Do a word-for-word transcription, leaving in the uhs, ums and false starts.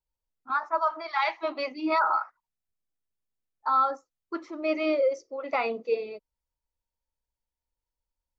हाँ, सब अपनी लाइफ में बिजी है। आ, कुछ मेरे स्कूल टाइम के हैं।